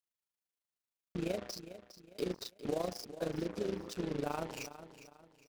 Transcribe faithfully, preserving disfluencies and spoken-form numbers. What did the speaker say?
Yet, yet, it was a little too large.